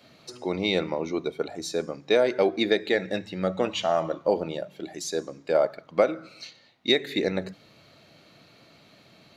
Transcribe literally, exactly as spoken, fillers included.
تكون هي الموجودة في الحساب متاعي، أو إذا كان أنت ما كنتش عامل أغنية في الحساب متاعك قبل، يكفي أنك